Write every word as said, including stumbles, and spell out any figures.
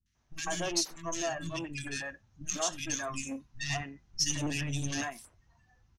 Other hits from the album included "Lost Without You" and "Celebrating Life".